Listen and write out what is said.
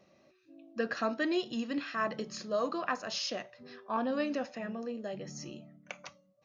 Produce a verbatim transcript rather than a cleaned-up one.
The company even had its logo as a ship, honoring their family legacy.